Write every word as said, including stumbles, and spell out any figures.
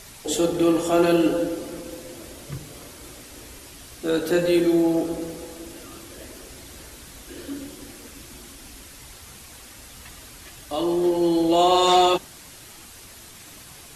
سد الخلل اعتدلوا الله